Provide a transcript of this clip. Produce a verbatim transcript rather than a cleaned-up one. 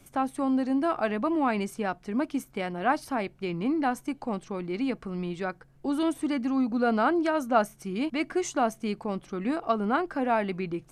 İstasyonlarında araba muayenesi yaptırmak isteyen araç sahiplerinin lastik kontrolleri yapılmayacak. Uzun süredir uygulanan yaz lastiği ve kış lastiği kontrolü alınan kararla birlikte